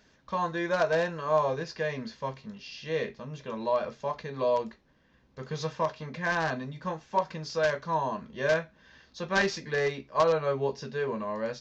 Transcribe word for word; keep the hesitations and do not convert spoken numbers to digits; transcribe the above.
Can't do that then. Oh, this game's fucking shit. I'm just gonna light a fucking log because I fucking can, and you can't fucking say I can't, yeah? So basically, I don't know what to do on R S.